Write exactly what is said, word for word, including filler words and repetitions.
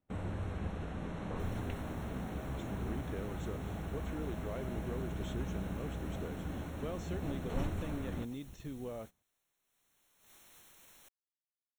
Retailers, uh, what's really driving the grower's decision most these days? Well, certainly the one thing that you need to uh,